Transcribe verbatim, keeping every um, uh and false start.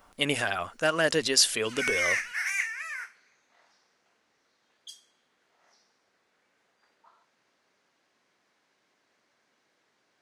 Anyhow, that letter just filled the bill.